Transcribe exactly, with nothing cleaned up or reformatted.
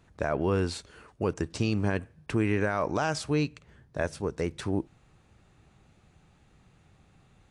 That was what the team had tweeted out last week. That's what they tweeted.